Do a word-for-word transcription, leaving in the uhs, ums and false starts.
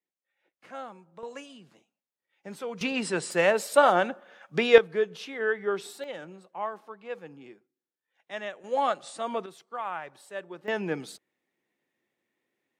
Come believing. And so Jesus says, Son, be of good cheer, your sins are forgiven you. And at once some of the scribes said within themselves,